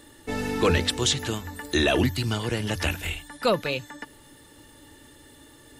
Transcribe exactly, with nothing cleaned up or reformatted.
Con Expósito, la última hora en la tarde. COPE.